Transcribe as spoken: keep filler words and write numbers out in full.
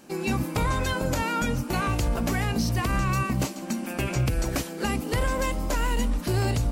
Your formula is not a brand stock, like Little Red Riding Hood.